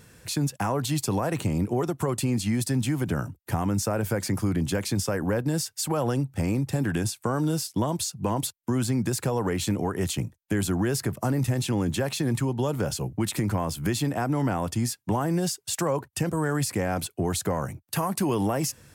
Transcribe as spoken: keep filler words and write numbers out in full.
Allergies to lidocaine or the proteins used in Juvederm. Common side effects include injection site redness, swelling, pain, tenderness, firmness, lumps, bumps, bruising, discoloration, or itching. There's a risk of unintentional injection into a blood vessel, which can cause vision abnormalities, blindness, stroke, temporary scabs, or scarring. Talk to a licensed